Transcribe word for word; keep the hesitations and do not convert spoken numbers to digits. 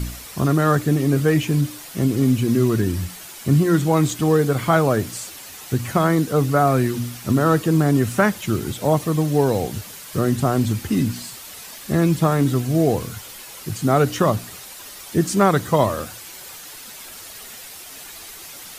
on American innovation and ingenuity. And here's one story that highlights the kind of value American manufacturers offer the world during times of peace and times of war. It's not a truck. It's not a car.